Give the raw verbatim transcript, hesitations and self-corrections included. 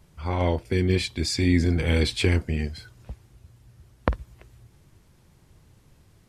Hull finished the season as champions.